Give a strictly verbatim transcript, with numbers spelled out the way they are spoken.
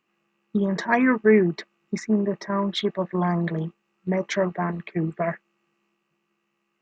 The entire route is in the Township of Langley, Metro Vancouver.